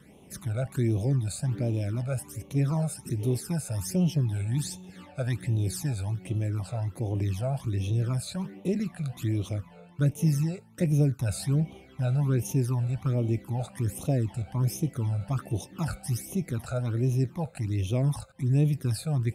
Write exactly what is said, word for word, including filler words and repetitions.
parce que l'accueil rond de Saint-Palais à la Bastille-Clérance est d'Ossès à Saint-Jean-de-Luz, avec une saison qui mêlera encore les genres, les générations et les cultures. Baptisée Exaltation, la nouvelle saison des Parades des Cours Orchestra a été pensée comme un parcours artistique à travers les époques et les genres, une invitation à découvrir